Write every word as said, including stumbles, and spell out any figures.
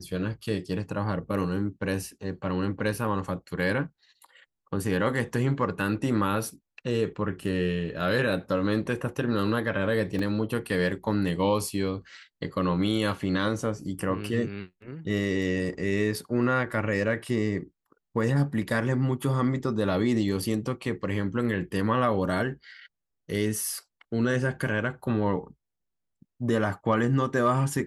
mencionas que quieres trabajar para una empresa, eh, para una empresa manufacturera. Considero que esto es importante y más eh, porque, a ver, actualmente estás terminando una carrera que tiene mucho que ver con negocios, economía, finanzas, y creo que Ujú. eh, es una carrera que puedes aplicarle en muchos ámbitos de la vida. Y yo siento que, por ejemplo, en el tema laboral es una de esas carreras como de las cuales no te vas a, se-